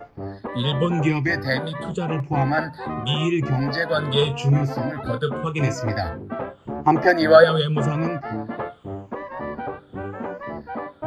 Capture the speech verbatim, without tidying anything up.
일본 기업의 대미 투자를 포함한 미일 경제관계의 중요성을 거듭 확인했습니다. 한편 이와야 외무상은